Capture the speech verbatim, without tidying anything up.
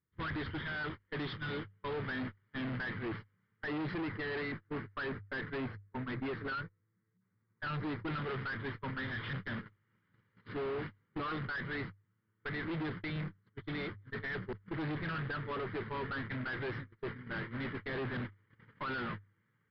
point is to have additional power bank and batteries. I usually carry four to five batteries for my D S L R and also equal number of batteries for my action camera. So a lot of batteries when you read your plane, especially in the airport, because you cannot dump all of your power bank and batteries in the check-in bag. You need to carry them all along.